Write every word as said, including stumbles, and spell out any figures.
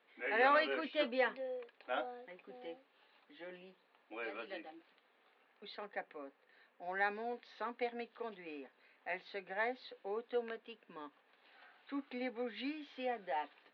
Alors écoutez bien. Hein? Écoutez, je lis. Ouais, vas-y. Ou sans capote. On la monte sans permis de conduire. Elle se graisse automatiquement. Toutes les bougies s'y adaptent.